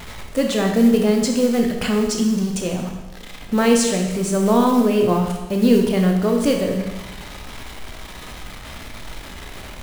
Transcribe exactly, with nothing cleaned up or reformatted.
The dragon began to give an account in detail. My strength is a long way off, and you cannot go thither.